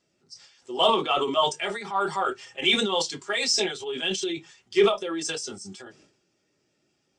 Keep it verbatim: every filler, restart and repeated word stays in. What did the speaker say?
The love of God will melt every hard heart, and even the most depraved sinners will eventually give up their resistance and turn.